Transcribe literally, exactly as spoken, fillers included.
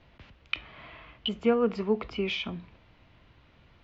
сделать звук тише